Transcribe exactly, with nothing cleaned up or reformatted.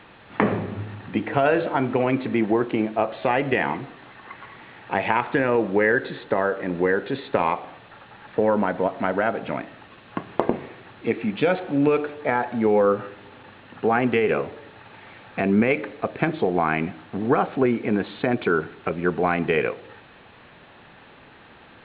Because I'm going to be working upside down, I have to know where to start and where to stop for my, my rabbet joint. If you just look at your blind dado and make a pencil line roughly in the center of your blind dado,